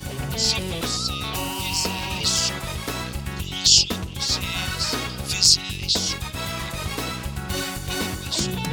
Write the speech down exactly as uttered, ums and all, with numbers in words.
Se você fizer isso, isso vocês fizer isso.